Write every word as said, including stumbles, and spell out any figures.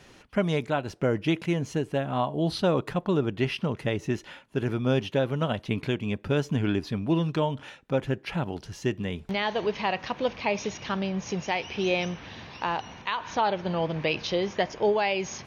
Premier Gladys Berejiklian says there are also a couple of additional cases that have emerged overnight, including a person who lives in Wollongong but had travelled to Sydney. Now that we've had a couple of cases come in since eight p m uh, outside of the northern beaches, that's always